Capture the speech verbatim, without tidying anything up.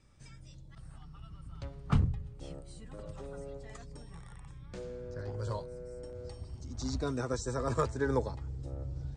じゃあ行きましょう。いちじかんで果たして魚が釣れるのか。